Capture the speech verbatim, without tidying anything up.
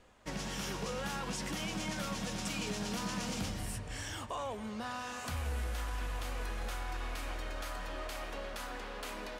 Well, I was clinging on for dear life. Oh my.